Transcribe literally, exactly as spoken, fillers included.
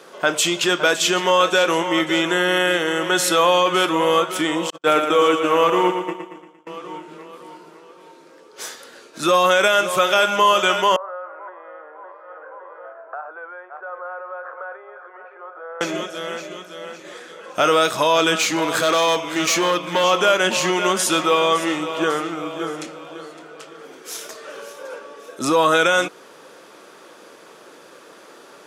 همچین که بچه مادر رو میبینه مثل آب رو آتیش در دارو، ظاهرا فقط مال ما هر وقت حالشون خراب میشد مادرشون رو صدا میکرد. ظاهرا